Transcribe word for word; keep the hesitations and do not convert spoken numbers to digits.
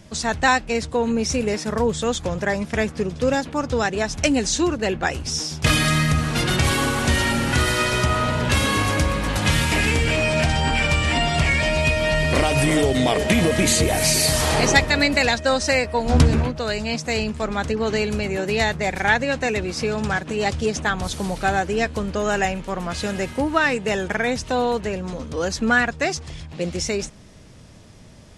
Los ataques con misiles rusos contra infraestructuras portuarias en el sur del país. Radio Martí Noticias. Exactamente las doce con un minuto en este informativo del mediodía de Radio Televisión Martí. Aquí estamos como cada día con toda la información de Cuba y del resto del mundo. Es martes veintiséis